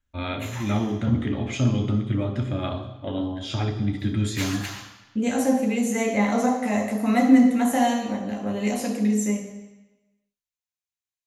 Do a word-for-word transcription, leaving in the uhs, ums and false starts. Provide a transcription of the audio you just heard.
لو قدامك الاوبشن وقدامك الوقت فارشح لك انك تدوس يعني. ليه اصلا كبير ازاي؟ يعني قصدك ككوميتمنت مثلا، ولا ولا ليه اصلا كبير ازاي؟